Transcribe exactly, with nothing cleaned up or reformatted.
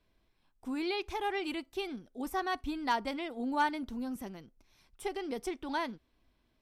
구일일 테러를 일으킨 오사마 빈 라덴을 옹호하는 동영상은 최근 며칠 동안